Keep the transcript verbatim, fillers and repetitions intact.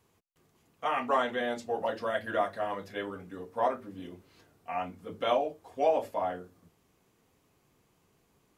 I'm Brian Van, sport bike track gear dot com, and today we're going to do a product review on the Bell Qualifier